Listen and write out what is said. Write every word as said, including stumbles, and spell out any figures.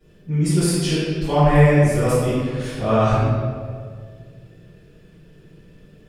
Мисля си, че това не е здрасти. А,